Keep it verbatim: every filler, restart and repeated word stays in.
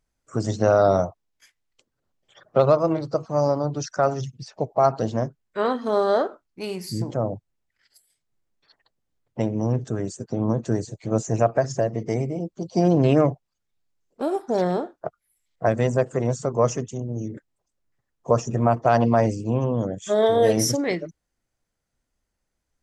Coisas da. Provavelmente eu tô falando dos casos de psicopatas, né? Aham, isso. Então, tem muito isso, tem muito isso, que você já percebe desde pequenininho. Aham. Às vezes a criança gosta de, gosta de matar animaizinhos, e Ah, aí isso você, mesmo.